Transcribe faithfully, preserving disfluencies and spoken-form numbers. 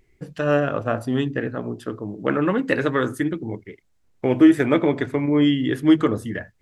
Está, o sea, sí me interesa mucho como, bueno, no me interesa, pero siento como que, como tú dices, ¿no? Como que fue muy, es muy conocida.